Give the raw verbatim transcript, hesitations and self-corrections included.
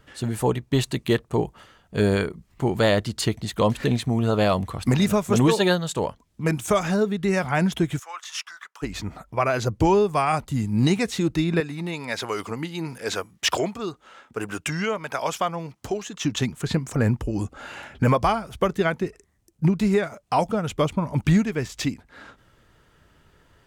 så vi får de bedste gæt på, øh, på hvad er de tekniske omstillingsmuligheder, hvad er omkostningerne. Men lige for at forstå, men usikkerheden er stor. Men før havde vi det her regnestykke i forhold til skyggeprisen, hvor der altså både var de negative dele af ligningen, altså hvor økonomien altså skrumpede, hvor det blev dyrere, men der også var nogle positive ting, for eksempel for landbruget. Lad mig bare spørge dig direkte, nu det her afgørende spørgsmål om biodiversitet.